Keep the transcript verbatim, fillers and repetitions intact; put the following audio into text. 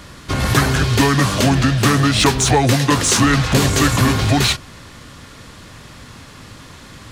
Gib deine Freundin, denn ich hab zweihundertzehn Punkte Glückwunsch.